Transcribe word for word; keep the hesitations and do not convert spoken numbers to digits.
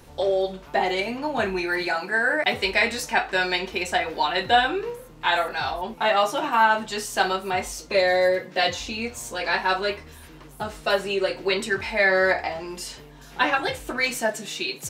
old bedding when we were younger. I think I just kept them in case I wanted them. I don't know. I also have just some of my spare bed sheets. Like I have like a fuzzy like winter pair, and I have like three sets of sheets.